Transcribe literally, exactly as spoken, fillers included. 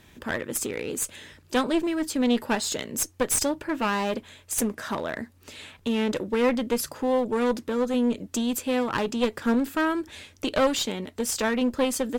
part of a series. Don't leave me with too many questions, but still provide some color. And where did this cool world building detail idea come from? The ocean, the starting place of the